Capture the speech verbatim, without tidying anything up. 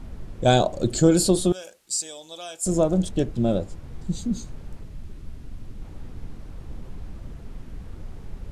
Yani köri sosu ve şey onlara aitse zaten tükettim, evet.